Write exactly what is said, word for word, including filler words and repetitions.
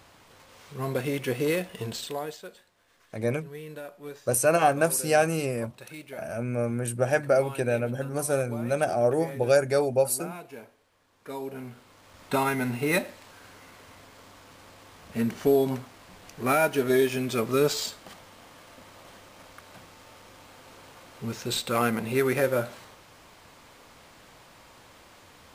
rhombohedra here and slice it. أجانب. We end up with بس أنا عن نفسي يعني أما مش بحب أوي كده. أنا بحب مثلا إن أنا أروح بغير جو بفصل. Golden diamond here and form larger versions of this with this diamond. Here we have a